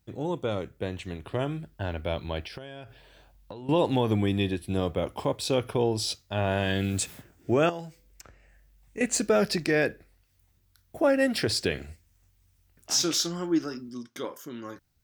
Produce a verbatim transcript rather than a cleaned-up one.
all about Benjamin Crumb and about Maitreya, a lot more than we needed to know about crop circles, and, well, it's about to get quite interesting. So somehow we like got from like